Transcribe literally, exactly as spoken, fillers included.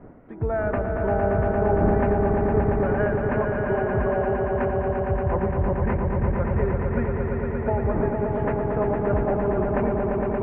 Be glad I'm gone. No me and the sister had something going on. I reach my peak, I can't sleep. Phone my niggas, tell them that I'm on the